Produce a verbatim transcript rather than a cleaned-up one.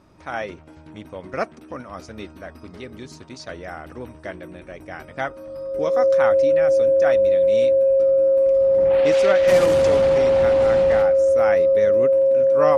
ไทยมีผมรัตพล อ่อนสนิทและคุณเยี่ยมยุทธ สุทธิฉายาร่วมกันดำเนินรายการนะครับหัวข้อข่าวที่น่าสนใจมีดังนี้อิสราเอลโจมตีทางอากาศใส่เบรุตรอบ